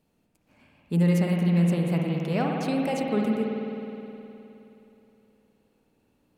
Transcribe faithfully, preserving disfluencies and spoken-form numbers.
이 노래 전해드리면서 인사드릴게요. 지금까지 골든